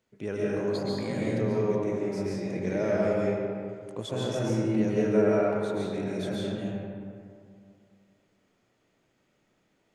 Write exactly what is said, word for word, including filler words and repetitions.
pierde el conocimiento, que tiene accidente grave, cosas así, pierde la posibilidad de soñar.